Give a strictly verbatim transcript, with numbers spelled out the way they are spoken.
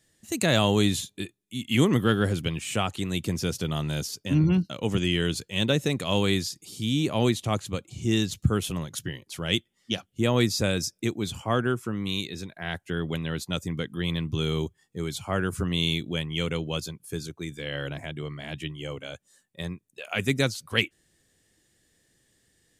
I think I always, Ewan McGregor has been shockingly consistent on this and mm-hmm. uh, over the years. And I think always, he always talks about his personal experience, right? Yeah. He always says, it was harder for me as an actor when there was nothing but green and blue. It was harder for me when Yoda wasn't physically there and I had to imagine Yoda. And I think that's great.